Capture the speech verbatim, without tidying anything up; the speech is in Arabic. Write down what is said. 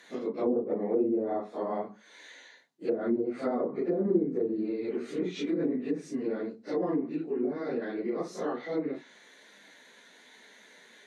في الدورة الدموية، ف يعني فبتعمل زي ريفريش كده للجسم يعني. طبعا دي كلها يعني بيأثر على الحالة